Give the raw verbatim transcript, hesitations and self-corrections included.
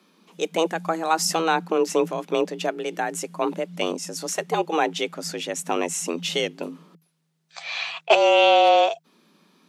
e tenta correlacionar com o desenvolvimento de habilidades e competências. Você tem alguma dica ou sugestão nesse sentido? É,